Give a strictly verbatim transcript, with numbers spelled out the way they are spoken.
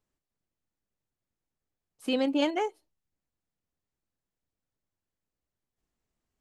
¿Sí me entiendes?